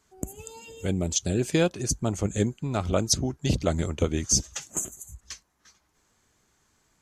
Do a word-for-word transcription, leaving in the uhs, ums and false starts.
Wenn man schnell fährt, ist man von Emden nach Landshut nicht lange unterwegs